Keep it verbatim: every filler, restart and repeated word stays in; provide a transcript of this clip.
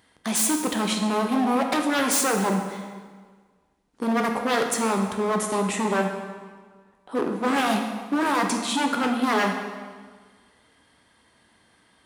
I said that I should know him wherever I saw him. Then with a quiet turn towards the intruder, "Oh, why, why did you come here?"